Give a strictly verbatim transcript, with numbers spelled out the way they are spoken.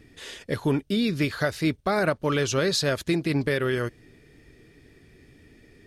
Έχουν ήδη χαθεί πάρα πολλές ζωές σε αυτήν την περιοχή.